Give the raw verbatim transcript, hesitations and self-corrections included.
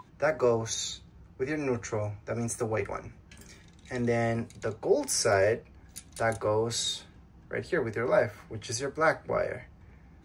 that goes with your neutral. That means the white one. And then the gold side, that goes right here with your life, which is your black wire.